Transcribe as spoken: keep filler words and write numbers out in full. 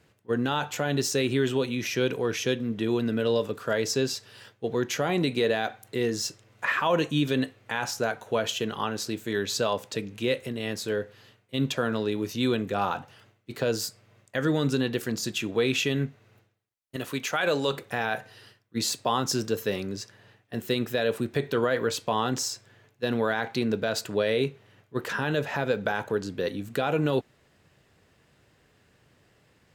We're not trying to say here's what you should or shouldn't do in the middle of a crisis. What we're trying to get at is how to even ask that question honestly for yourself to get an answer internally with you and God, because everyone's in a different situation. And if we try to look at responses to things and think that if we pick the right response, then we're acting the best way, we're kind of have it backwards a bit. You've got to know